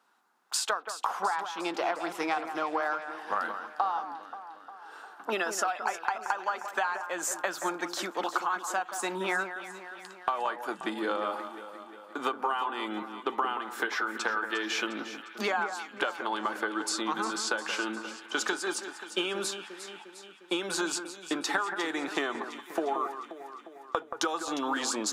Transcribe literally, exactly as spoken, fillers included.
starts crashing into everything out of nowhere. Right. Um, you know, so I, I, I liked that as, as one of the cute little concepts in here. I like that the, uh, the Browning, the Browning Fisher interrogation yeah. is definitely my favorite scene uh-huh. in this section. Just because it's, Eames, Eames is interrogating him for a dozen reasons